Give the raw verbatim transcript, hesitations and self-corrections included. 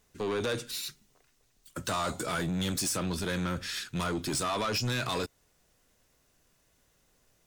povedať, tak aj Nemci samozrejme majú tie závažné, ale